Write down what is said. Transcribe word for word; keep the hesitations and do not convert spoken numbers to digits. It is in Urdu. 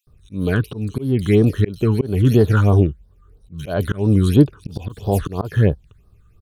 میں تم کو یہ گیم کھیلتے ہوئے نہیں دیکھ رہا ہوں۔ بیک گراؤنڈ میوزک بہت خوفناک ہے۔